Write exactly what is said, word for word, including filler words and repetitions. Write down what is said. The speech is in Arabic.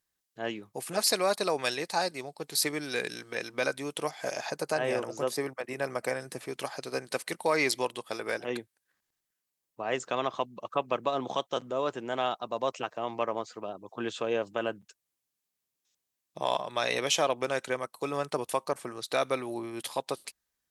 أيوه. وفي نفس الوقت لو ملّيت عادي ممكن تسيب ال الب البلد دي وتروح حتّة تانية، أيوه يعني ممكن بالضبط. تسيب المدينة، المكان اللي أنت فيه وتروح حتّة تانية، تفكير كويس برضه خلّي بالك. أيوه. وعايز كمان أخب أكبّر بقى المخطط دوّة إن أنا أبقى باطلع كمان برّه مصر بقى، أبقى كل شوية في بلد. آه، ما يا باشا ربنا يكرمك، كل ما أنت بتفكّر في المستقبل وبتخطط